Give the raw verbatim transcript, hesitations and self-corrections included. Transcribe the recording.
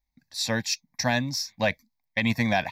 search trends, like anything that